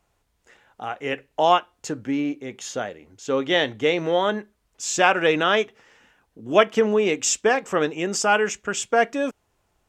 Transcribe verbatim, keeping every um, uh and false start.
Uh, it ought to be exciting. So again, game one, Saturday night. What can we expect from an insider's perspective?